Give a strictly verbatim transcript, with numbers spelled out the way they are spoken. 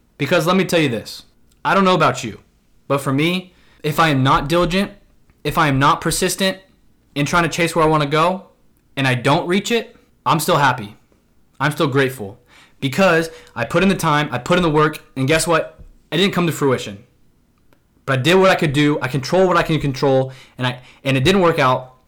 Because let me tell you this. I don't know about you, but for me, if I am not diligent, if I am not persistent in trying to chase where I want to go, and I don't reach it, I'm still happy. I'm still grateful. Because I put in the time, I put in the work, and guess what? It didn't come to fruition. But I did what I could do, I control what I can control, and I and it didn't work out,